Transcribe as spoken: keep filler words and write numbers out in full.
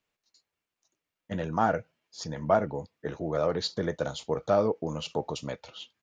En el mar, sin embargo, el jugador es teletransportado unos pocos metros.